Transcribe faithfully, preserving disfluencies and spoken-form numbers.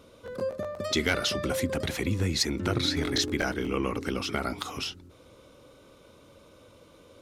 Llegar a su placita preferida y sentarse a respirar el olor de los naranjos.